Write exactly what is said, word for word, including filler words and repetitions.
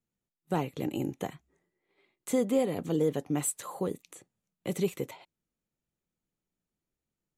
Verkligen inte. Tidigare var livet mest skit. Ett riktigt